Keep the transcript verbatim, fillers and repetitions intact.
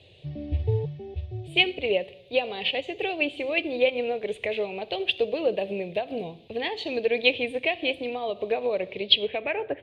Всем привет! Я Маша Осетрова, и сегодня я немного расскажу вам о том, что было давным-давно. В нашем и других языках есть немало поговорок и речевых оборотов,